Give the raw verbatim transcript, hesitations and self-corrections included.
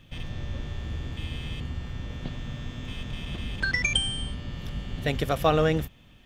Thank you for following.